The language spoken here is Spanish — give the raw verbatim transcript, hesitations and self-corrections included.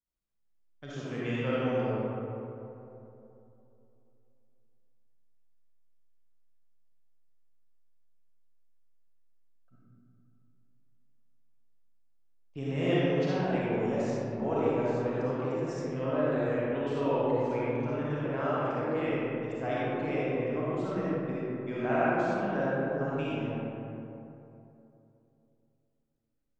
El sufrimiento del mundo. Tiene muchas alegorías simbólicas, sobre todo que este señor, el, el recluso que fue injustamente penado, muestra que está ahí porque a él lo acusan de, de violar justamente a una niña.